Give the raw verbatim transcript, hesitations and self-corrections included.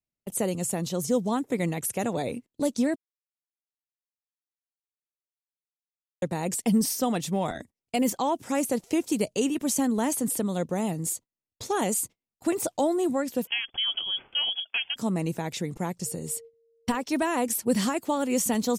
setting essentials you'll want for your next getaway, like your bags and so much more. And is all priced at fifty to eighty percent less than similar brands. Plus, Quince only works with ethical manufacturing practices. Pack your bags with high-quality essentials